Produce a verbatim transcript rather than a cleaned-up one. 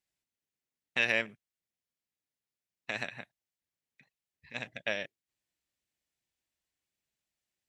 É. É.